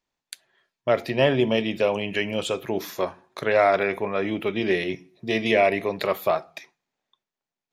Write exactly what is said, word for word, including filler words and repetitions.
Martinelli medita un'ingegnosa truffa: creare, con l'aiuto di lei, dei diari contraffatti.